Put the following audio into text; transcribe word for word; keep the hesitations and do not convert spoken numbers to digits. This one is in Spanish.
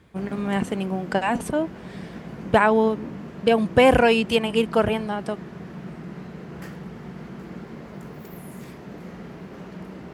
no me hace ningún caso. Hago, veo a un perro y tiene que ir corriendo a tocar.